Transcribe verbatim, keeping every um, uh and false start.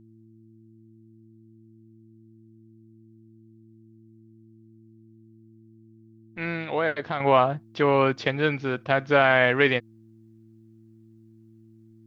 嗯，我也看过啊，就前阵子他在瑞典。